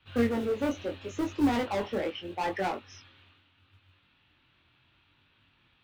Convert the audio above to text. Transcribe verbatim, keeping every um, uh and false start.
proven resistant to systematic alteration by drugs.